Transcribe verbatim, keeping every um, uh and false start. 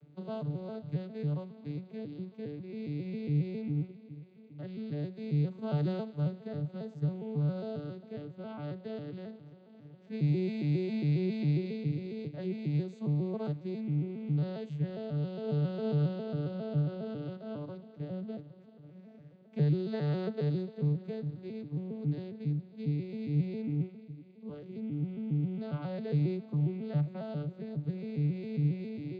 الذي خلقك فسواك فعدلك في أي صورة ما شاء ركبك. كلا بل تكذبون بالدين وإن عليكم لحافظين.